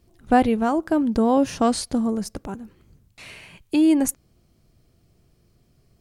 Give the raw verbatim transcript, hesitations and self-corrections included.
Very welcome до шостого листопада. І наступне.